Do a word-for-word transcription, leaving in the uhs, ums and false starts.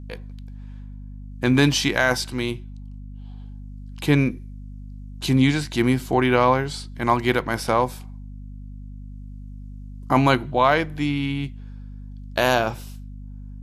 And then she asked me, Can can you just give me forty dollars and I'll get it myself? I'm like, why the F